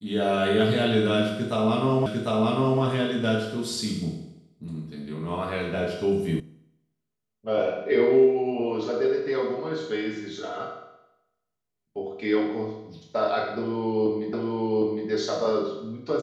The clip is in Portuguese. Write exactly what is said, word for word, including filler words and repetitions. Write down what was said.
E aí a realidade que tá lá não, que tá lá não é uma realidade que eu sigo, entendeu? Não é uma realidade que eu vivo. É, eu já deletei algumas vezes já, porque eu, tá, aquilo me, do- me deixava muito